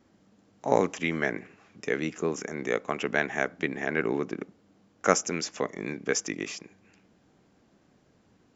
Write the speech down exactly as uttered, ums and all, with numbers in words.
All three men, their vehicles and their contraband have been handed over to customs for investigation.